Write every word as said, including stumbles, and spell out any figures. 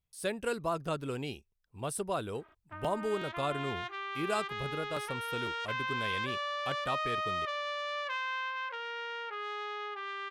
Central బాగ్దాద్లోని మసబాలో bomb ఉన్న కారును Iraq భద్రతా సంస్థలు అడ్డుకున్నాయని అట్టా పేర్కొంది.